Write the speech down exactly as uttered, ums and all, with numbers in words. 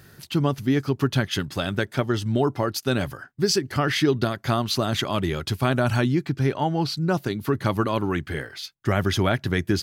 month vehicle protection plan that covers more parts than ever. Visit carshield.com slash audio to find out how you could pay almost nothing for covered auto repairs. Drivers who activate this